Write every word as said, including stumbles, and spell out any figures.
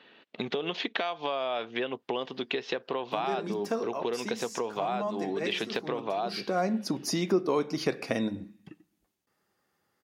Então ele não ficava vendo planta do que ia ser aprovado, procurando o que ia ser aprovado, ou deixou de ser aprovado. Stein zu Ziegel deutlich erkennen.